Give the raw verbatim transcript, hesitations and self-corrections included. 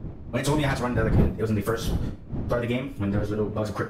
When it told me I had to run the other kid, it was when they first started the game, when there was little bugs of crypt